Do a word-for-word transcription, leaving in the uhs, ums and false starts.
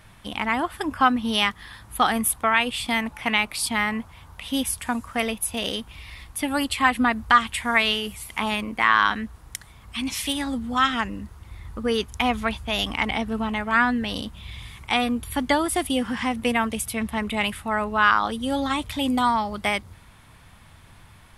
And I often come here for inspiration, connection, peace, tranquility, to recharge my batteries and um, and feel one with everything and everyone around me. And for those of you who have been on this twin flame journey for a while, you likely know that